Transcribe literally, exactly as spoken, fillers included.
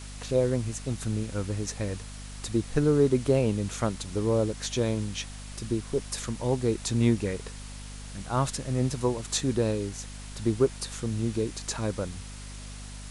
clearing his infamy over his head, to be pilloried again in front of the Royal Exchange, to be whipped from Aldgate to Newgate, and after an interval of two days, to be whipped from Newgate to Tyburn.